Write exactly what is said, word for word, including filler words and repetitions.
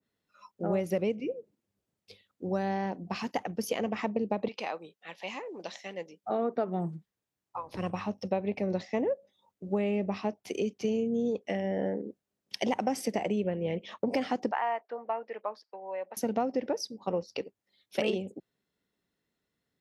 آه. وزبادي، وباحط بُصّي أنا باحب البابريكا أوي، عارفاها؟ المدخنة دي. آه طبعًا. آه، فأنا باحط بابريكا مدخنة، وباحط إيه تاني آآ لأ بس تقريبًا يعني، ممكن أحط بقى توم باودر بص وبصل باودر بس وخلاص كده، فإيه ماشي.